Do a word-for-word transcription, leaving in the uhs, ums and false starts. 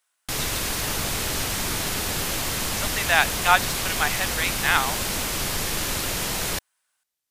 Something that God just put in my head right now.